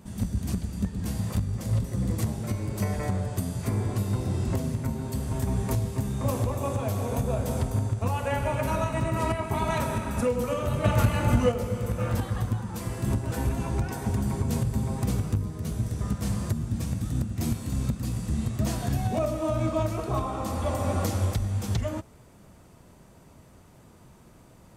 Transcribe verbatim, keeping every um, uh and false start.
Kalau ada yang mau kenalan ini namanya Valen, jomblo tapi anaknya dua.